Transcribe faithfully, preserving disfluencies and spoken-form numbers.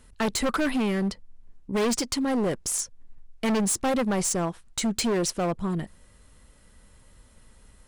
I took her hand, raised it to my lips, and in spite of myself, two tears fell upon it.